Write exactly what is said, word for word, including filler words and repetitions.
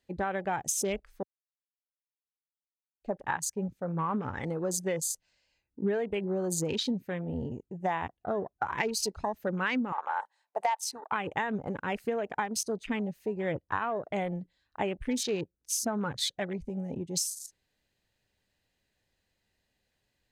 My daughter got sick, for, kept asking for mama. And it was this really big realization for me that, oh, I used to call for my mama, but that's who I am. And I feel like I'm still trying to figure it out. And I appreciate so much everything that you just